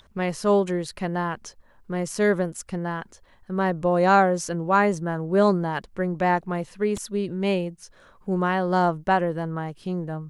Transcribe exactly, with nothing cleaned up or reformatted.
My soldiers cannot, my servants cannot, and my boyars and wise men will not bring back my three sweet maids, whom I love better than my kingdom.